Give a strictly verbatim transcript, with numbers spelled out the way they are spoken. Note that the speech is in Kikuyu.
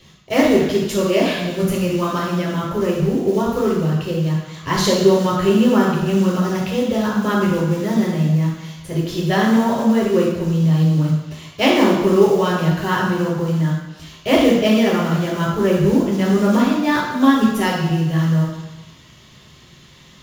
Eliud Kipchoge ni muteng'eri wa mahenya ma kuraihu wa bũrũri wa Kenya aciarirwo mwaka-inĩ wa ngiri ĩmwe magana kenda ma mĩrongo ĩnana na inya tarĩki ithano mweri wa ikũmi na ĩmwe. Ena ũkũrũ wa mĩaka mĩrongo ĩna. Eliud enyeraga mahenya ma kuraihu na mũno mahenya ma mita ngiri ithano.